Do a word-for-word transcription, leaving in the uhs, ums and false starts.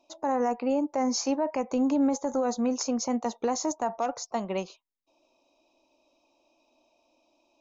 Per a la cria intensiva que tinguin més de dues mil cinc-centes places de porcs d'engreix.